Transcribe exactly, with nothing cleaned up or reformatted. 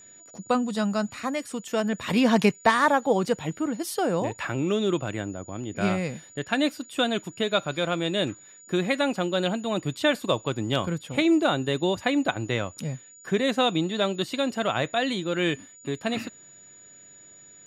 국방부 장관 탄핵 소추안을 발의하겠다라고 어제 발표를 했어요. 네, 당론으로 발의한다고 합니다. 예. 네, 탄핵 소추안을 국회가 가결하면은 그 해당 장관을 한동안 교체할 수가 없거든요. 그렇죠. 해임도 안 되고 사임도 안 돼요. 예. 그래서 민주당도 시간차로 아예 빨리 이거를 그 탄핵 소